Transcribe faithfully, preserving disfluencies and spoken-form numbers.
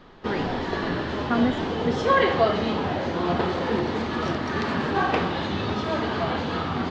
How much?